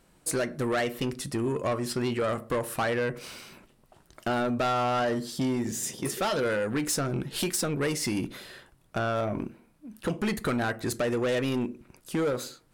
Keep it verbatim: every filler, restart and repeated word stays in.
It's like the right thing to do. Obviously, you're a pro fighter. Uh, but his his father, Rickson, Rickson Gracie, um, complete con artist, by the way. I mean, he was